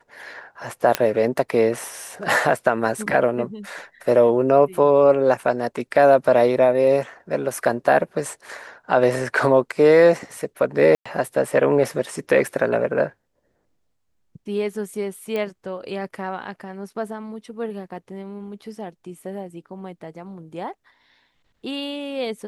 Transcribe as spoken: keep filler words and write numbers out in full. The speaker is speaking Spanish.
hasta reventa, que es hasta más caro, ¿no? Pero uno Sí. por la fanaticada para ir a ver, verlos cantar, pues a veces como que se puede hasta hacer un esfuercito extra, la verdad. Sí, eso sí es cierto. Y acá, acá nos pasa mucho porque acá tenemos muchos artistas así como de talla mundial. Y eso